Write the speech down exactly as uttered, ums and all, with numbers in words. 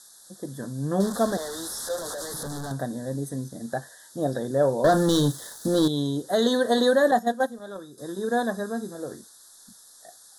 que yo nunca me he visto, nunca me he visto ni Blancanieves, ni Cenicienta, ni El Rey León, ni, ni el, libro, el libro de la selva sí me lo vi, el libro de la selva sí me lo vi.